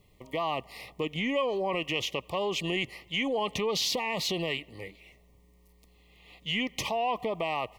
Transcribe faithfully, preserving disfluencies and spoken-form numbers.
of God. But you don't want to just oppose me. You want to assassinate me. You talk about